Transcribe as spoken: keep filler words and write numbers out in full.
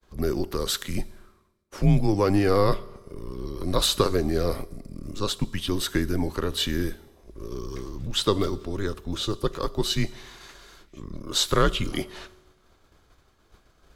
otázky fungovania, nastavenia zastupiteľskej demokracie, ústavného poriadku sa tak ako si strátili.